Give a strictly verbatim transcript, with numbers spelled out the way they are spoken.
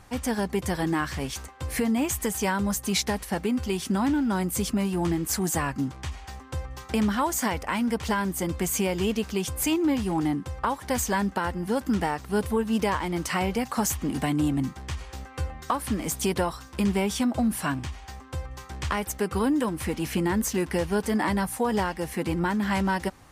Weitere bittere Nachricht: Für nächstes Jahr muss die Stadt verbindlich neunundneunzig Millionen zusagen. Im Haushalt eingeplant sind bisher lediglich zehn Millionen, auch das Land Baden-Württemberg wird wohl wieder einen Teil der Kosten übernehmen. Offen ist jedoch, in welchem Umfang. Als Begründung für die Finanzlücke wird in einer Vorlage für den Mannheimer